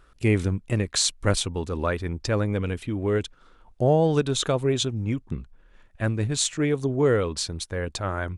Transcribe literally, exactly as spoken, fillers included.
gave them inexpressible delight in telling them in a few words all the discoveries of Newton and the history of the world since their time.